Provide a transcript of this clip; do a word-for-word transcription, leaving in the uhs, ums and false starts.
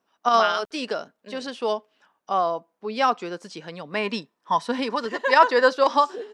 呃，第一个就是说，嗯、呃，不要觉得自己很有魅力，好，所以或者是不要觉得说